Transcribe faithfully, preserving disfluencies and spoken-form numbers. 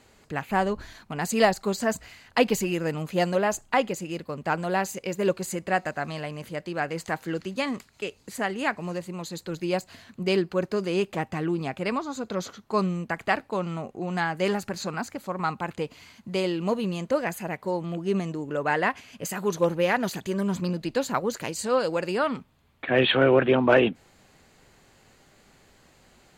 desplazado. Bueno, así las cosas, hay que seguir denunciándolas, hay que seguir contándolas. Es de lo que se trata también la iniciativa de esta flotilla que salía, como decimos estos días, del puerto de Cataluña. Queremos nosotros contactar con una de las personas que forman parte del movimiento Gasarako Mugimendu Globala. Es Agus Gorbea, nos atiende unos minutitos. Agus, kaixo, eguerdion. Kaixo, eguerdion, bai.